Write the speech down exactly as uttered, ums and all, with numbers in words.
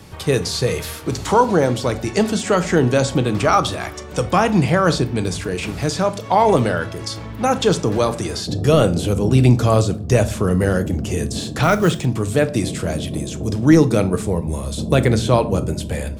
kids safe. With programs like the Infrastructure Investment and Jobs Act, the Biden-Harris administration has helped all Americans, not just the wealthiest. Guns are the leading cause of death for American kids. Congress can prevent these tragedies with real gun reform laws, like an assault weapons ban.